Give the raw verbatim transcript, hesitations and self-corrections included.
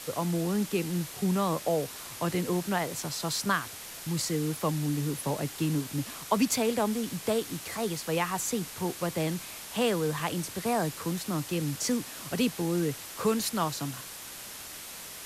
og moden gennem hundrede år, og den åbner altså så snart museet får mulighed for at genåbne. Og vi talte om det i dag i Kreds, hvor jeg har set på, hvordan havet har inspireret kunstnere gennem tid, og det er både kunstnere, som